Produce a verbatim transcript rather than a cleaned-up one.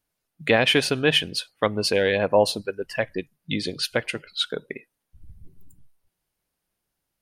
Gaseous emissions from this area have also been detected using spectroscopy.